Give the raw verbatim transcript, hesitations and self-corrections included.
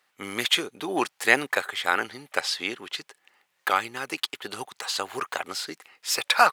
مےٚ چھ دوٗر ترٛین کہکشانن ہٕنٛدۍ تصویر وٕچھتھ کائناتٕکۍ ابتداءک تصور کرنہٕ سۭتۍ سٮ۪ٹھاہ